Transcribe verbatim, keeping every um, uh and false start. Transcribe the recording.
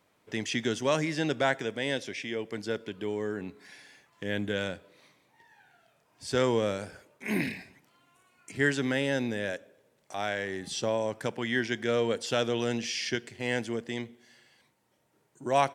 him. She goes, well, he's in the back of the van, so she opens up the door, and and uh, so uh, here's a man that I saw a couple years ago at Sutherland, shook hands with him, rock